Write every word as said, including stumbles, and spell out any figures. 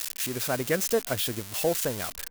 If you decide against it, I shall give the whole thing up.